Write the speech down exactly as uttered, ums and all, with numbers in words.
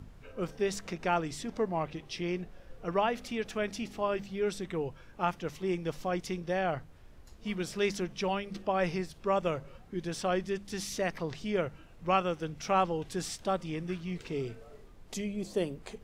of this Kigali supermarket chain arrived here twenty-five years ago after fleeing the fighting there. He was later joined by his brother, who decided to settle here rather than travel to study in the U K. Do you think